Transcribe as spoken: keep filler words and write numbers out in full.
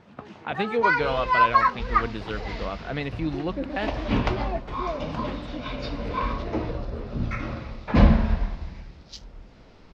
I think it would go up, but I don't think it would deserve to go up. I mean, if you look at...